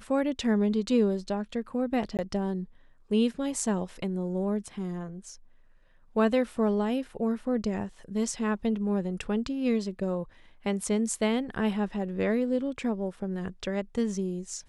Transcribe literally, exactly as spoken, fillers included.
therefore determined to do as Doctor Corbet had done, leave myself in the Lord's hands. Whether for life or for death, this happened more than twenty years ago, and since then I have had very little trouble from that dread disease.